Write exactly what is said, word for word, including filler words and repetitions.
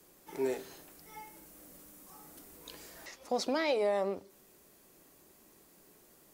Nee. Volgens mij... Uh...